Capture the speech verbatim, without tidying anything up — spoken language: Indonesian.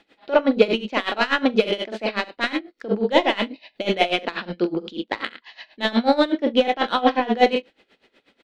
menjadi cara menjaga kesehatan, kebugaran, dan daya tahan tubuh kita. Namun, kegiatan olahraga di